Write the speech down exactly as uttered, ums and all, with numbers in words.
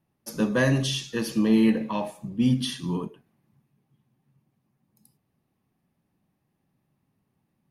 The bench is made of beech wood.